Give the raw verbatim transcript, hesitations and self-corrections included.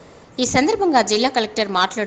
ఈ సందర్భంగా జిల్లా కలెక్టర్ మాట్లాడుతూ